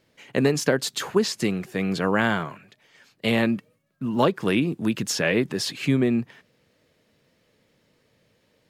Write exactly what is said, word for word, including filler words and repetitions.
and then starts twisting things around. And likely, we could say, this human